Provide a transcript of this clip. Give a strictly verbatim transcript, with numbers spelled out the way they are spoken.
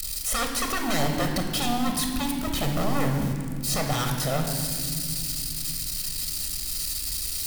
Say to the maid that the king would speak with him alone, said Arthur.